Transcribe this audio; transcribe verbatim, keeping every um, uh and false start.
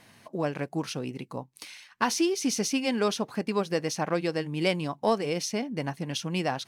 o el recurso hídrico. Así, si se siguen los Objetivos de Desarrollo del Milenio O D S de Naciones Unidas